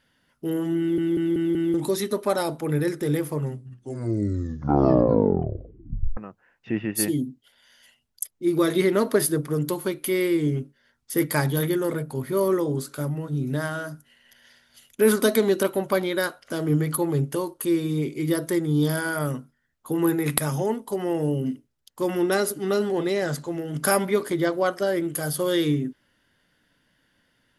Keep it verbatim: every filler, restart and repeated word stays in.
Un, un cosito para poner el teléfono. Bueno, sí, sí, sí. Sí. Igual dije, no, pues de pronto fue que se cayó, alguien lo recogió, lo buscamos y nada. Resulta que mi otra compañera también me comentó que ella tenía como en el cajón, como, como unas, unas monedas, como un cambio que ella guarda en caso de,